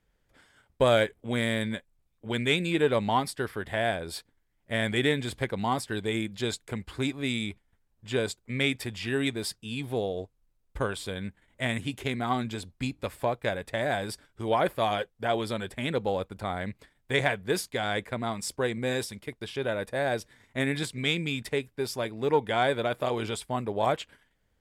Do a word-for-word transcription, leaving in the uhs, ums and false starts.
But when when they needed a monster for Taz, and they didn't just pick a monster, they just completely just made Tajiri this evil person, and he came out and just beat the fuck out of Taz, who I thought that was unattainable at the time. They had this guy come out and spray mist and kick the shit out of Taz, and it just made me take this like little guy that I thought was just fun to watch,